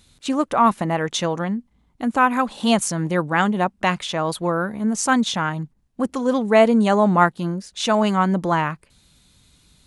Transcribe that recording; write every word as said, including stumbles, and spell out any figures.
She looked often at her children and thought how handsome their rounded-up back shells were in the sunshine, with the little red and yellow markings showing on the black.